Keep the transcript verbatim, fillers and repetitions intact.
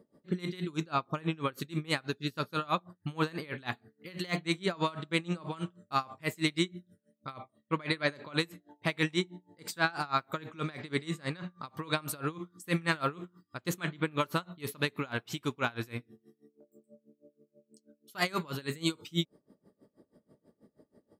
affiliated with a foreign university may have the fee structure of more than eight lakh. eight lakh देखिए अब depending upon uh, facility uh, provided by the college, faculty, extra uh, curriculum activities, है ना, uh, programs अरु, seminar अरु, uh, त्यसमा depend गर्छ यो सबै कुराहरु फी को कुराहरु चाहिँ. So I hope हजुरले चाहिँ यो फी